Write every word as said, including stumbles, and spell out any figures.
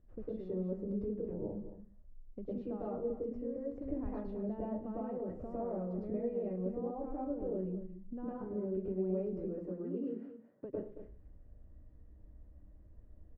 Friction was indubitable, and she thought with the tenderest compassion that violent sorrow to Marianne was in all probability not really giving way to as a relief, but